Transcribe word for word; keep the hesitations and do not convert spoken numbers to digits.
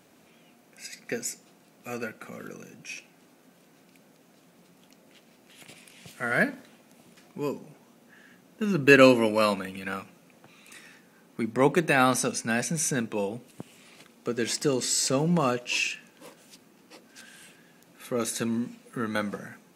Discuss other cartilage. Alright? Whoa. This is a bit overwhelming, you know. We broke it down so it's nice and simple, but there's still so much for us to remember.